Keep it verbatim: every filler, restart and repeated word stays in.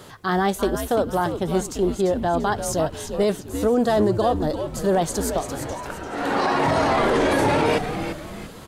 And I think with Philip Black and his team here at Bell Baxter, they've thrown down the gauntlet to the rest of Scotland.